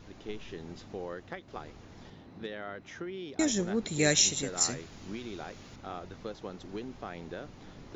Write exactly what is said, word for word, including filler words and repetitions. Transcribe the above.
Где живут ящерицы?